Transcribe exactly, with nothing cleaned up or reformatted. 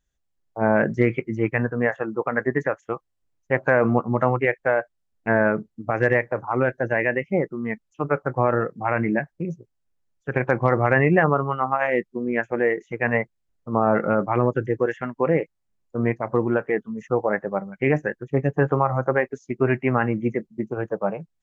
আহ, যে যেখানে তুমি আসলে দোকানটা দিতে চাচ্ছ, সে একটা মো- মোটামুটি একটা আহ বাজারে একটা ভালো একটা জায়গা দেখে তুমি একটা ছোট একটা ঘর ভাড়া নিলা, ঠিক আছে। ছোট একটা ঘর ভাড়া নিলে আমার মনে হয় তুমি আসলে সেখানে তোমার আহ, ভালো মতো ডেকোরেশন করে তুমি কাপড়গুলোকে তুমি শো করাইতে পারবে, ঠিক আছে। তো সেক্ষেত্রে তোমার হয়তো বা একটু সিকিউরিটি মানি দিতে দিতে হতে পারে।